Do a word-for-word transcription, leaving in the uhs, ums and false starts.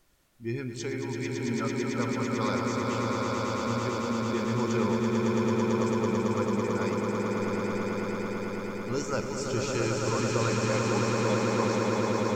Během třech hodin měl teďka pořádala, jak se je vyhořelo, aspoň zbraně najít. Lezne po střeše, prolítali nějakou